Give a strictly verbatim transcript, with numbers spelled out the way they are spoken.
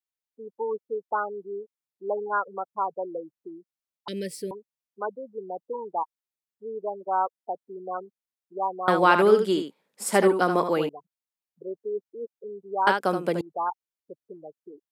ꯇꯤꯄꯨ ꯁꯨꯜꯇꯥꯟꯒꯤ ꯂꯩꯉꯥꯛ ꯃꯈꯥꯗ ꯂꯩꯈꯤ ꯑꯃꯁꯨꯡ ꯃꯗꯨꯒꯤ ꯃꯇꯨꯡꯗ ꯁ꯭ꯔꯤꯔꯪꯒꯄꯠꯇꯤꯅꯝ ꯌꯥꯅꯋꯥꯔꯣꯜꯒꯤ ꯁꯔꯨꯛ ꯑꯃ ꯑꯣꯏꯅ ꯕ꯭ꯔꯤꯇꯤꯁ ꯏꯁ ꯏꯟꯗꯤꯌꯥ ꯀꯝꯄꯅꯤꯗ ꯈꯨꯠꯁꯤꯜꯂꯛꯈꯤ꯫